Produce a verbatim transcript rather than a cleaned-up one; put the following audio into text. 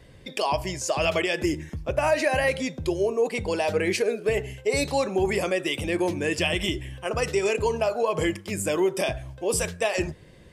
काफी ज्यादा बढ़िया थी। बताया जा रहा है कि दोनों की कोलैबोरेशन में एक और मूवी हमें देखने को मिल जाएगी। एंड भाई देवरकोंडा को अब हिट की जरूरत है। हो सकता है